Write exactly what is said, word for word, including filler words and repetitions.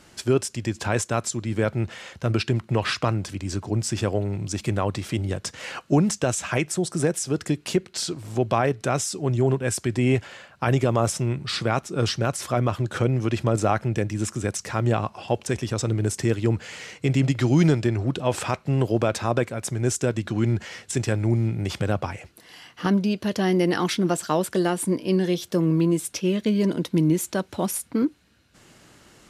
wird. Die Details dazu, die werden dann bestimmt noch spannend, wie diese Grundsicherung sich genau definiert. Und das Heizungsgesetz wird gekippt, wobei das Union und S P D einigermaßen schmerz, äh, schmerzfrei machen können, würde ich mal sagen, denn dieses Gesetz kam ja hauptsächlich aus einem Ministerium, in dem die Grünen den Hut auf hatten. Robert Habeck als Minister, die Grünen sind ja nun nicht mehr dabei. Haben die Parteien denn auch schon was rausgelassen in Richtung Ministerien und Ministerposten?